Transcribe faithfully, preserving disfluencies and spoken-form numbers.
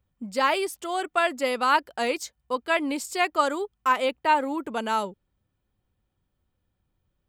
जाहि स्टोर पर जयबाक अछि ओकर निश्चय करू आ एकटा रूट बनाउ।